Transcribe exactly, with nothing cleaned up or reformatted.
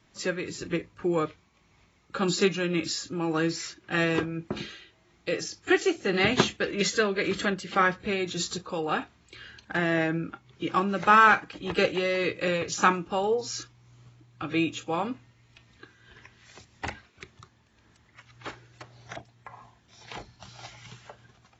So it's a bit poor considering it's Molly's. Um, it's pretty thinnish, but you still get your twenty-five pages to colour. Um, on the back you get your uh, samples of each one.